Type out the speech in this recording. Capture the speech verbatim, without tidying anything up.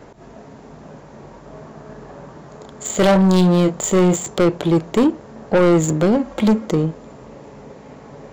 Сравнение цэ эс пэ плиты о эс бэ плиты.